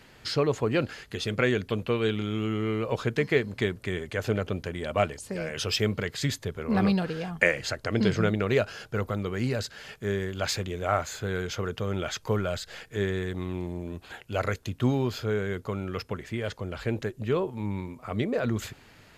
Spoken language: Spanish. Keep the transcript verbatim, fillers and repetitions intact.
solo follón, que siempre hay el tonto del ojete que, que, que, que hace una tontería, vale, sí. Eso siempre existe, pero una bueno, minoría. Eh, exactamente, uh-huh. Es una minoría, pero cuando veías eh, la seriedad, eh, sobre todo en las colas, eh, la rectitud eh, con los policías, con la gente, yo, a mí me alucina.